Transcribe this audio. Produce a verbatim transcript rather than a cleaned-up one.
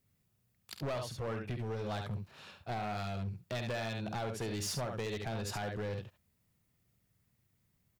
well supported. People really like them. Um, and then I would say the Smart Beta, kind of this hybrid.